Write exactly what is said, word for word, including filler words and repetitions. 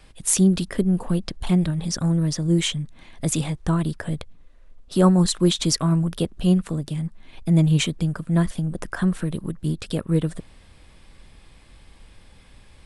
It seemed he couldn't quite depend on his own resolution, as he had thought he could. He almost wished his arm would get painful again, and then he should think of nothing but the comfort it would be to get rid of the